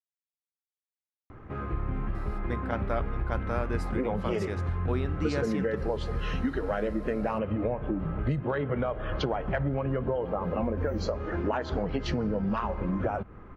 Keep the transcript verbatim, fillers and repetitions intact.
Me encanta, me encanta destruir infancias. Hoy en día siento... You can write everything down if you want to. Be brave enough to write every one of your goals down. But I'm going to tell you something. Life's going to hit you in your mouth and you got